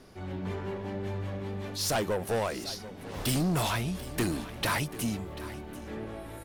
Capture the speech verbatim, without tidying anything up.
Sài Gòn Voice, tiếng nói từ trái tim.